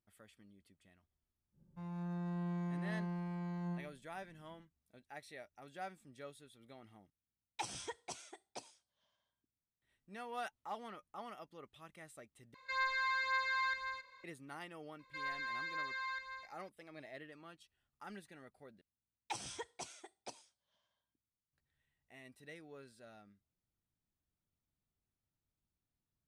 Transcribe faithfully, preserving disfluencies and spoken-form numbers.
a freshman YouTube channel. And then, like, I was driving home. I was, actually, I, I was driving from Joseph's. I was going home. You know what? I want to I want to upload a podcast like today. It is nine oh one p m and I'm going to I don't think I'm going to edit it much. I'm just going to record this. And today was um